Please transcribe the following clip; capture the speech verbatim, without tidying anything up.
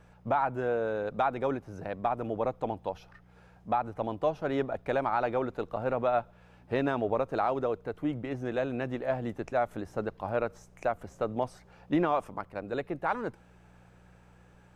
بعد بعد جوله الذهاب، بعد مباراه تمنتاشر، بعد تمنتاشر يبقى الكلام على جوله القاهره بقى. هنا مباراه العوده والتتويج باذن الله للنادي الاهلي تتلعب في الاستاد القاهره، تتلعب في استاد مصر. لينا واقفه مع الكلام ده، لكن تعالوا نت...